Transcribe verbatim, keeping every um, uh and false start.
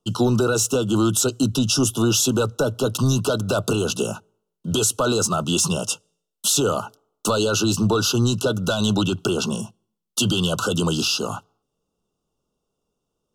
Секунды растягиваются, и ты чувствуешь себя так, как никогда прежде. Бесполезно объяснять. Все, твоя жизнь больше никогда не будет прежней. Тебе необходимо еще.